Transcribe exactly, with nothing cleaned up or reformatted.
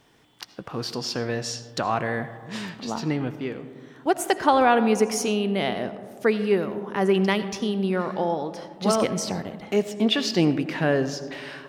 the Postal Service, Daughter, just wow. to name a few. What's the Colorado music scene uh, for you as a nineteen-year-old just well, getting started? It's interesting because